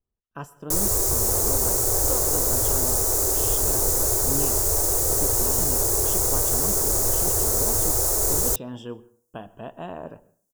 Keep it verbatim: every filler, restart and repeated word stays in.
Astronomiczne to zaznaczone trzy razy nie. Oficjalnie przykładzie większością głosów zwyciężył P P R.